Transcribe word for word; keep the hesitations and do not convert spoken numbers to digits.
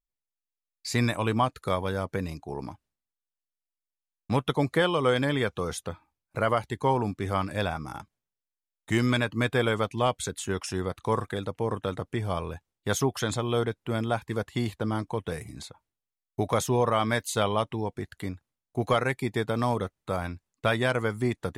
Sinne oli matkaa vajaa peninkulma. Mutta kun kello löi neljätoista, rävähti koulun pihaan elämää. Kymmenet metelöivät lapset syöksyivät korkeilta portailta pihalle ja suksensa löydettyen lähtivät hiihtämään koteihinsa. Kuka suoraan metsään latua pitkin, kuka rekitietä noudattaen tai järven viittatiellä